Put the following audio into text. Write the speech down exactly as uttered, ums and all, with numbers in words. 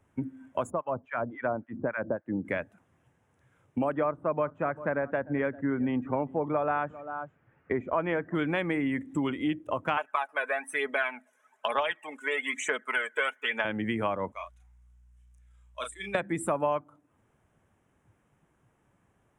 a szabadság iránti szeretetünket. Magyar szabadság szeretet nélkül nincs honfoglalás, és anélkül nem éljük túl itt a Kárpát-medencében a rajtunk végig söprő történelmi viharokat. Az ünnepi szavak